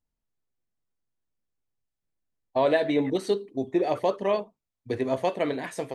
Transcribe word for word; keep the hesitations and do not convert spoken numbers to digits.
اه لا بينبسط، وبتبقى فتره، بتبقى فتره من احسن